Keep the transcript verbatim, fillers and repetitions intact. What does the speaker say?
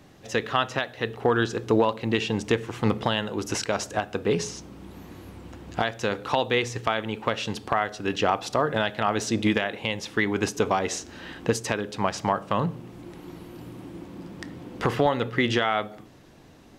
To contact headquarters if the well conditions differ from the plan that was discussed at the base. I have to call base if I have any questions prior to the job start, and I can obviously do that hands-free with this device that's tethered to my smartphone. Perform the pre-job